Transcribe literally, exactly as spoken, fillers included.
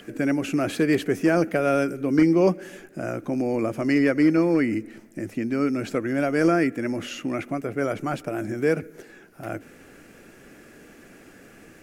Tenemos una serie especial cada domingo, uh, como la familia vino y encendió nuestra primera vela y tenemos unas cuantas velas más para encender. Uh,